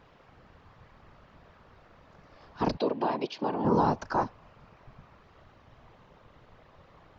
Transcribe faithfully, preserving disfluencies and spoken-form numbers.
Артур Бабич, мармеладка.